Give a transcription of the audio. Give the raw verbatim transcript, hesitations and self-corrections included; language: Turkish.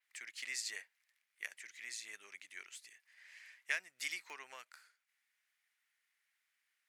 Türkilizce, yani Türkilizceye doğru gidiyoruz diye. Yani dili korumak,